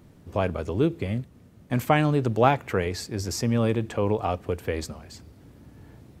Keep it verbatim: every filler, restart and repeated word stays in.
applied by the loop gain. And finally, the black trace is the simulated total output phase noise.